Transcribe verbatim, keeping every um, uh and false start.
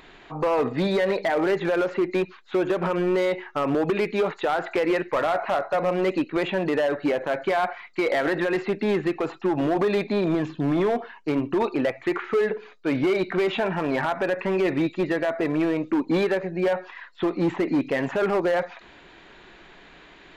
अब v यानी average velocity. सो जब हमने मोबिलिटी ऑफ चार्ज कैरियर पढ़ा था तब हमने एक इक्वेशन डिराइव किया था, क्या कि average velocity is equal to mobility means mu into electric field. तो ये इक्वेशन हम यहां पे रखेंगे, v की जगह पे म्यू इनटू ई रख दिया। सो ई से ई कैंसिल हो गया।